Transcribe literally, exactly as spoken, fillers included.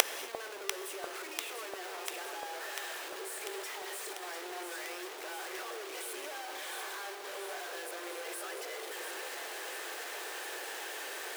remember the Lindsay. I'm pretty sure now I've got that. I'm just going to test my memory, but I can't really see her, and the letters, I'm really excited.